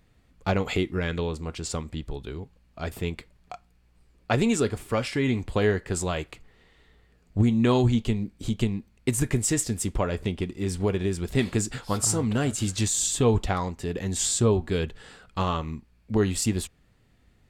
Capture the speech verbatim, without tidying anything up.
I don't hate Randall as much as some people do. I think I think he's like a frustrating player because like we know he can he can it's the consistency part. I think it is what it is with him because on some nights he's just so talented and so good um, where you see this